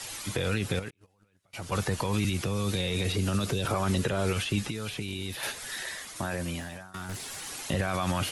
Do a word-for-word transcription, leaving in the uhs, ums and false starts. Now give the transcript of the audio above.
Y peor y peor. Y luego el pasaporte COVID y todo, que, que si no, no te dejaban entrar a los sitios y... Madre mía, era... Era, vamos,